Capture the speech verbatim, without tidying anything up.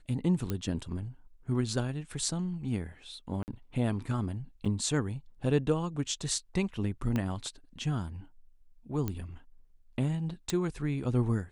an invalid gentleman who resided for some years on Ham Common in Surrey had a dog which distinctly pronounced John, William, and two or three other words.